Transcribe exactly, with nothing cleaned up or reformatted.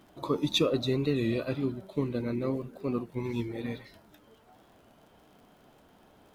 ko icyo agendereye ari ugukundana nawe urukundo rw'umwimerere.